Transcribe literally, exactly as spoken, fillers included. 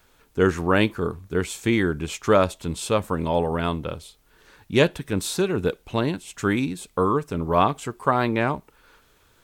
There's rancor, there's fear, distrust, and suffering all around us. Yet to consider that plants, trees, earth, and rocks are crying out,